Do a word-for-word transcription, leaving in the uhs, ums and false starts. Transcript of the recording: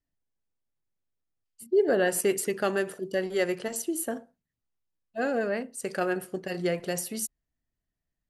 Si, voilà, c'est c'est quand même frontalier avec la Suisse, hein. Ouais, ouais, ouais, c'est quand même frontalier avec la Suisse.